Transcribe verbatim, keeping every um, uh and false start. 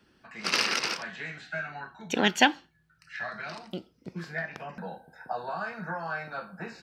Do you want some? Charbel? Who's Natty Bumble? A line drawing of this